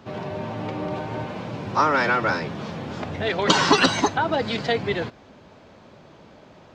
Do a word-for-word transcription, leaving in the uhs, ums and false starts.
All right, all right. Hey, Horsey, how about you take me to...